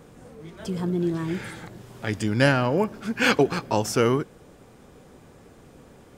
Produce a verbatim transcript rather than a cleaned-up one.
Do you have many lines? I do now. Oh, also,